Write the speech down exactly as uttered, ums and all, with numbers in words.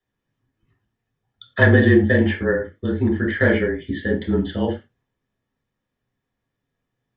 "I'm an adventurer, looking for treasure," he said to himself.